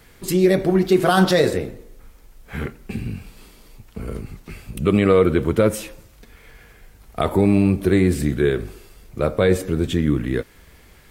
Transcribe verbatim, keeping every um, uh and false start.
Republicii franceze. Domnilor deputați, acum trei zile, la paisprezece iulie,